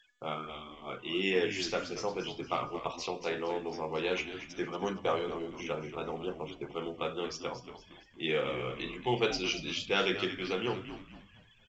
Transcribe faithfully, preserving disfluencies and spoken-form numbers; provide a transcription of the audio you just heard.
Euh, et juste après ça, en fait, j'étais pas reparti en Thaïlande dans un voyage. C'était vraiment une période où j'arrivais pas à dormir, enfin, j'étais vraiment pas bien, et cetera. Et, euh, et du coup, en fait, j'étais avec quelques amis.